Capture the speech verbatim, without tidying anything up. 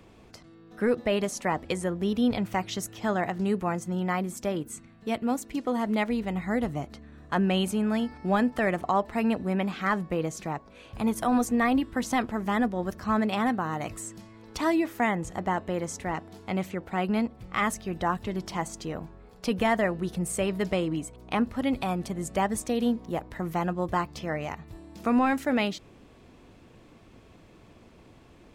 Group beta strep is the leading infectious killer of newborns in the United States, yet most people have never even heard of it. Amazingly, one-third of all pregnant women have beta strep, and it's almost ninety percent preventable with common antibiotics. Tell your friends about beta strep, and if you're pregnant, ask your doctor to test you. Together, we can save the babies and put an end to this devastating yet preventable bacteria. For more information,